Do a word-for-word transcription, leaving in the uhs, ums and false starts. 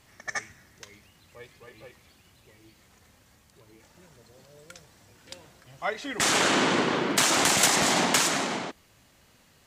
Wait, wait, wait. All right, shoot him.